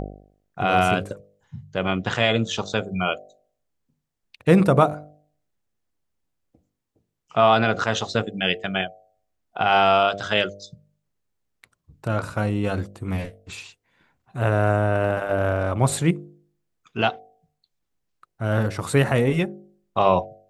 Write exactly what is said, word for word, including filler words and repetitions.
خلاص آه ابدأ. تمام، تخيل انت شخصيه في دماغك. انت بقى. اه انا اللي اتخيل شخصيه في دماغي، تمام. آه تخيلت. تخيلت ماشي. آه مصري. لا. آه شخصية حقيقية. اه.